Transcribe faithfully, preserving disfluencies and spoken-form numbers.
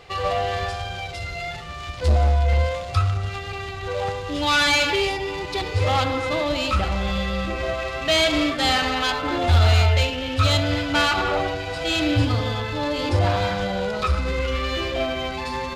Ngoài biên chất còn sôi động, bên tèm mặt đời tình nhân báo tin mừng khơi già mùa.